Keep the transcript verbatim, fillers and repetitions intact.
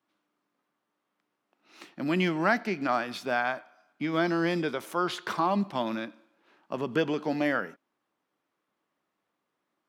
And when you recognize that, you enter into the first component of a biblical marriage.